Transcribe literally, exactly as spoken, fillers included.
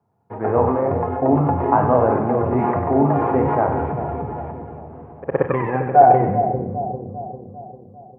W, un Another Music, un Descanso. Presenta